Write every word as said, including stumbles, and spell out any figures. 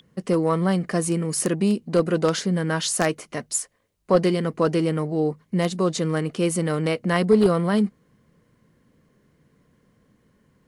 te u online kazinu u Srbiji, dobrodošli na naš sajt Taps. Podeljeno podeljeno u Netbolgen Kazino net najbolji online